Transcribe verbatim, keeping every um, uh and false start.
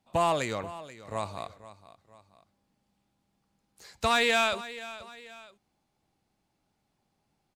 paljon rahaa. Tai...